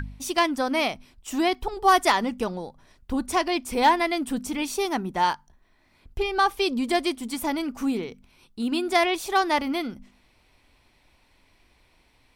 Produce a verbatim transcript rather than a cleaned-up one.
시간 전에 주에 통보하지 않을 경우 도착을 제한하는 조치를 시행합니다. 필 머피 뉴저지 주지사는 구 일 이민자를 실어 나르는